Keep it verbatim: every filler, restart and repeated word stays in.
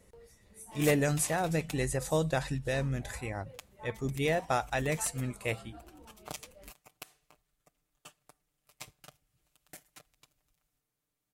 Il est lancé avec les efforts d'Albert Mudrian et publié par Alex Mulcahy.